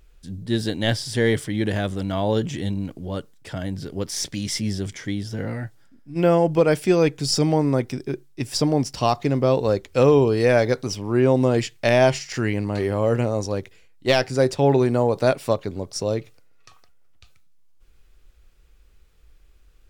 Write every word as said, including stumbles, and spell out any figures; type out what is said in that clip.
Is it necessary for you to have the knowledge in what kinds, of, what species of trees there are? No, but I feel like someone like if someone's talking about like, oh yeah, I got this real nice ash tree in my yard, and I was like, yeah, because I totally know what that fucking looks like.